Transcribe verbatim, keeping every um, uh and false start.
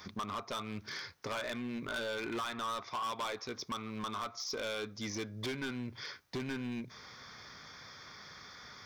Man hat dann drei M Liner verarbeitet, man, man hat äh, diese dünnen, dünnen